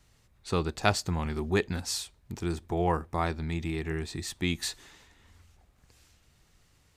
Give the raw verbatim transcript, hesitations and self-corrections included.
So the testimony, the witness that is bore by the mediator as he speaks,